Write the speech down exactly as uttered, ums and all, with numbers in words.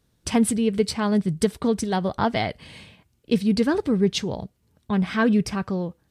intensity of the challenge, the difficulty level of it. If you develop a ritual on how you tackle